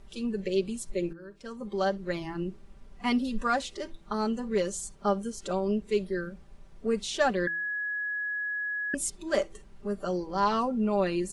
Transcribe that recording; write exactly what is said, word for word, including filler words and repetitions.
the baby's finger till the blood ran, and he brushed it on the wrists of the stone figure, which shuddered and split with a loud noise